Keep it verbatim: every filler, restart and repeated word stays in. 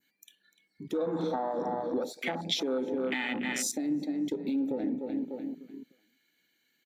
Domhall was captured and sent to England.